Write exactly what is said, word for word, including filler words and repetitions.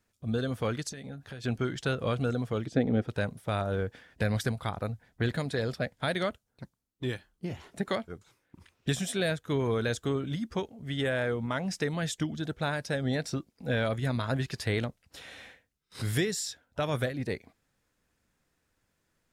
Og medlem af Folketinget, Kristian Bøgsted, også medlem af Folketinget med fra, Dan- fra øh, Danmarksdemokraterne. Velkommen til alle tre. Hej, det er godt? Tak. Ja. Yeah. Yeah. Det er godt. Yep. Jeg synes, lad os, gå, lad os gå lige på. Vi er jo mange stemmer i studiet, det plejer at tage mere tid, øh, og vi har meget, vi skal tale om. Hvis der var valg i dag,